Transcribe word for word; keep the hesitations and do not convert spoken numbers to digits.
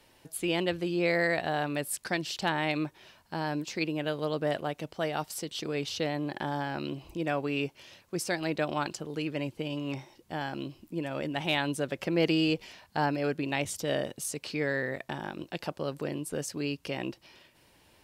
It's the end of the year. Um, it's crunch time. Um, treating it a little bit like a playoff situation. Um, you know, we we certainly don't want to leave anything, um, you know, in the hands of a committee. Um, it would be nice to secure um, a couple of wins this week, and